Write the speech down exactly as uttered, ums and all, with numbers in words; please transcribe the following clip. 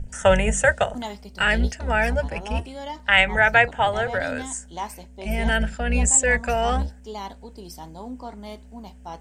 Choni Circle. I'm Tamar Levicki. I'm Rabbi Paula Rose. And on Choni Circle,